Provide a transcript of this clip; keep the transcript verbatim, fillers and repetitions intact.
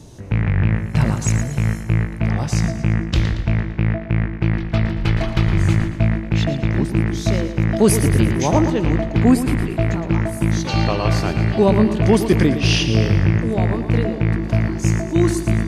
Talassi. Talassi. Pusti priču. U ovom trenutku. Pusti priču. Talasaj. U ovom trenutku. Pusti priču. U ovom trenutku. Pusti.